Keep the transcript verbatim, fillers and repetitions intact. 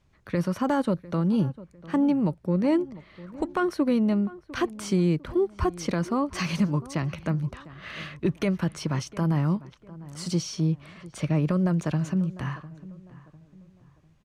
그래서 사다 줬더니 한 입 먹고는 호빵 속에 있는 팥이 통팥이라서 자기는 먹지 않겠답니다. 으깬 팥이 맛있다나요? 수지씨, 제가 이런 남자랑 삽니다.